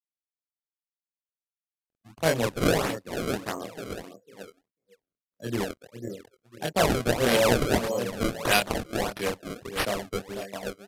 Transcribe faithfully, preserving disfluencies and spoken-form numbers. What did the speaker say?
快没得了，我没看了。I do, I do. I thought it was the whole, uh, that, that, that, that, that, that,